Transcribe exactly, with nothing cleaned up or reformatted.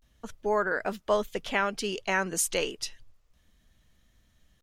border of both the county and the state.